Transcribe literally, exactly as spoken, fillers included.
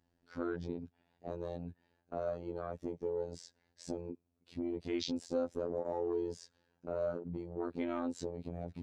encouraging. And then, uh, you know, I think there was some communication stuff that we'll always uh, be working on so we can have